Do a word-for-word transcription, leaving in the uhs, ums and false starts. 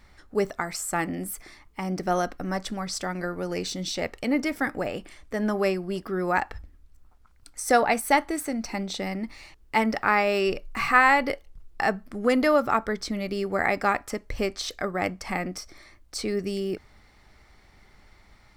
with our sons and develop a much more stronger relationship in a different way than the way we grew up. So I set this intention, and I had a window of opportunity where I got to pitch a red tent to the